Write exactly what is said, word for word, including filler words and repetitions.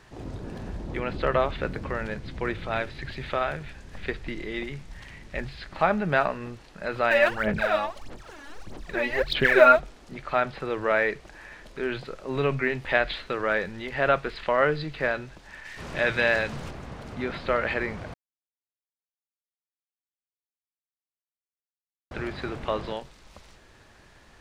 You want to start off at the coordinates forty-five, sixty-five, fifty, eighty, and just climb the mountain as I am right now. You know, you head straight up, you climb to the right, there's a little green patch to the right, and you head up as far as you can, and then you'll start heading through to the puzzle.